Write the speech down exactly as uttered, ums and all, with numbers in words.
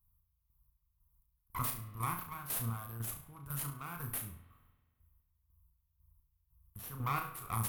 If Black Lives Matters, who doesn't matter to? It should matter to us